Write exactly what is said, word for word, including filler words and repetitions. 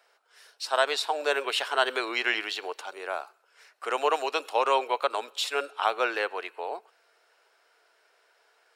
사람이 성내는 것이 하나님의 의를 이루지 못함이라. 그러므로 모든 더러운 것과 넘치는 악을 내버리고